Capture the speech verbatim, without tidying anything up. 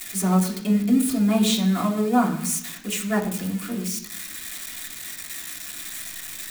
resulted in inflammation of the lungs, which rapidly increased.